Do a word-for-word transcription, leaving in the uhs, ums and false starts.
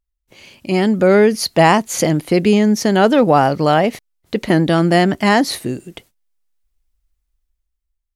And birds, bats, amphibians, and other wildlife depend on them as food.